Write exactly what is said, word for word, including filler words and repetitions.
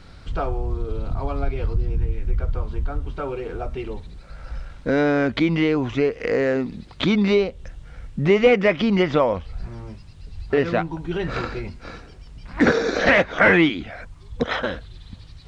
Gustavo, avant la guerre des, des, des quatorze, quand Gustavo la telo? Uh, quinze, uh, quinze, de dez a quinze sols. Mm. Era un concurrente o què? Sí.